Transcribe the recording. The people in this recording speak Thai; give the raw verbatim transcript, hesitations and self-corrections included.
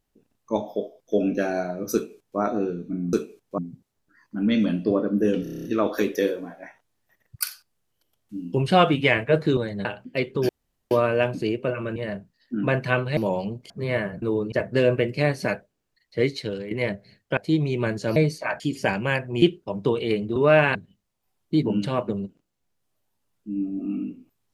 ก็คงจะรู้สึกว่าเออมันรู้สึกมันไม่เหมือนตัวเดิมๆที่เราเคยเจอมานะผมชอบอีกอย่างก็คือไงนะไอตัวรังสีปรมาณูเนี่ยมันทำให้หมองเนี่ยนูนจากเดิมเป็นแค่สัตว์เฉยๆเนี่ยที่มีมันสามารถให้สัตว์ที่สามารถมีของตัวเองด้วยที่ผมชอบตรงนี้